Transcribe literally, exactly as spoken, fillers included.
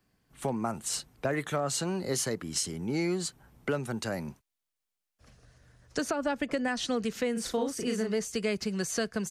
For months, Barry Clarson, S A B C News, Bloemfontein. The South African National Defence Force is investigating the circumstances